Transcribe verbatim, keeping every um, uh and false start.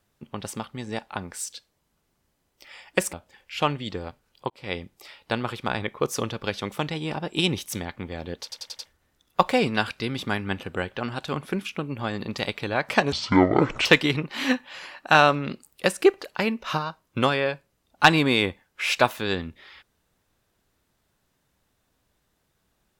Und das macht mir sehr Angst. Es schon wieder. Okay, dann mache ich mal eine kurze Unterbrechung, von der ihr aber eh nichts merken werdet. Okay, nachdem ich meinen Mental Breakdown hatte und fünf Stunden heulen in der Ecke lag, kann es hier weitergehen. Ähm, es gibt ein paar neue Anime-Staffeln.